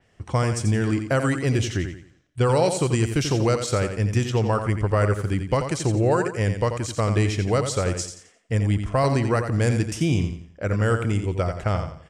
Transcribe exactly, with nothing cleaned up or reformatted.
clients in nearly every industry. They're also the official website and digital marketing provider for the Butkus Award and Butkus Foundation websites, and we proudly recommend the team at American Eagle dot com.